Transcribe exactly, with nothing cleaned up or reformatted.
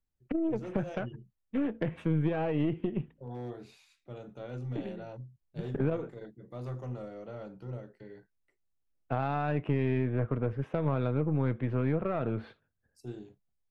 Eso es de ahí. Eso es de ahí. Uy, pero entonces mera. Ey, pero Esa- ¿qué, qué pasó con la de Hora de Aventura? Que Ay, que ¿te acordás que estábamos hablando como de episodios raros? sí.